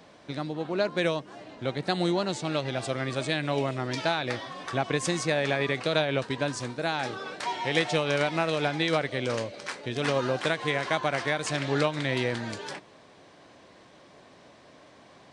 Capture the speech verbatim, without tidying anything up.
El campo popular, pero lo que está muy bueno son los de las organizaciones no gubernamentales, la presencia de la directora del Hospital Central, el hecho de Bernardo Landívar, que, lo, que yo lo, lo traje acá para quedarse en Boulogne y en...